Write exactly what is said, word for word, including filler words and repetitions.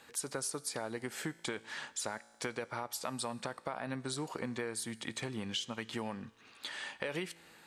das soziale Gefügte, sagte der Papst am Sonntag bei einem Besuch in der süditalienischen Region. Er rief